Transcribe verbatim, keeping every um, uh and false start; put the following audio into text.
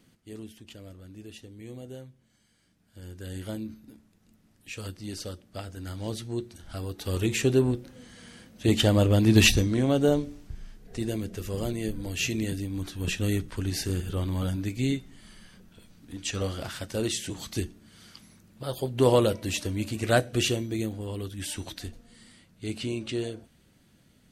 یه روز تو کمربندی داشتم می اومدم، دقیقاً شاید یه ساعت بعد نماز بود، هوا تاریک شده بود، توی کمربندی داشتم می اومدم، دیدم اتفاقاً یه ماشینی از این ماشینای پلیس راهنمارندگی این چراغ خطرش سوخته. بعد خب دو حالت داشتم، یکی که رد بشم بگم خب حالا دیگه سوخته، یکی این که